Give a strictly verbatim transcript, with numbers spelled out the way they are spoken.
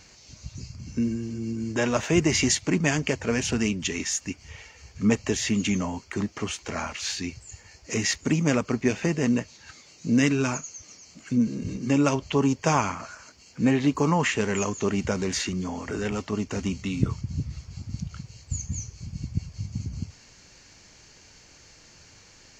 della fede si esprime anche attraverso dei gesti, il mettersi in ginocchio, il prostrarsi, esprime la propria fede nella, nell'autorità, nel riconoscere l'autorità del Signore, dell'autorità di Dio.